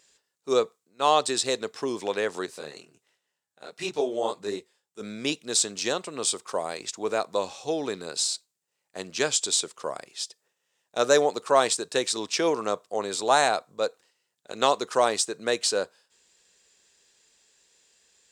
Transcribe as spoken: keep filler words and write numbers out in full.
who nods his head in approval at everything. Uh, people want the, the meekness and gentleness of Christ without the holiness and justice of Christ. Uh, they want the Christ that takes little children up on his lap, but not the Christ that makes a